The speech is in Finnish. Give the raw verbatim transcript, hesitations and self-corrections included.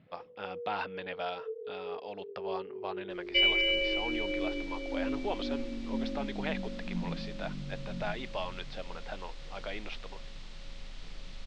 ää, päähän menevää ää, olutta, vaan, vaan enemmänkin sellaista, missä on jonkinlaista makua. Ja hän huomasi, hän oikeastaan niin kuin hehkuttikin mulle sitä, että tämä I P A on nyt semmoinen, että hän on aika innostunut